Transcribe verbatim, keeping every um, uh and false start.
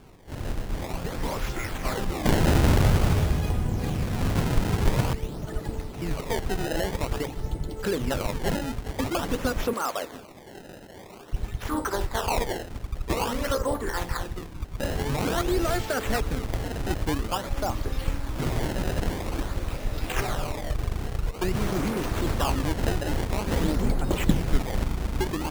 Klinge aufhängen und mach dir Platz zum Arbeiten. Zugriff verordnet. Ihre Bodeneinheiten. Na, wie läuft das Hacken? Ich bin fast fertig. Bei diesem Hühnerzustand brauchen wir nicht an die Stiefel.